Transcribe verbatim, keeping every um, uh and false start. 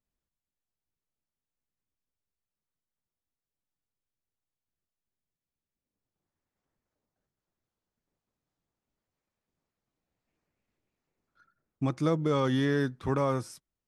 मतलब अ, ये थोड़ा